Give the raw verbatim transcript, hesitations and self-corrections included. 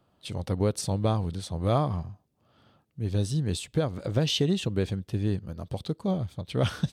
Tu vends ta boîte cent bars ou deux cents bars. Mais vas-y, mais super, va chialer sur B F M T V. Mais n'importe quoi. Enfin, tu vois,